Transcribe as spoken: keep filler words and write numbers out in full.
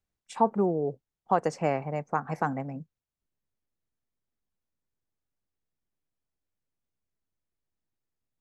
ชอบดูพอจะแชร์ให้ได้ฟังให้ฟังได้ไหม